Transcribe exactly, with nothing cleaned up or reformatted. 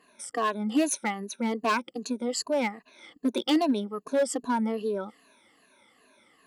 Scott and his friends ran back into their square, but the enemy were close upon their heels.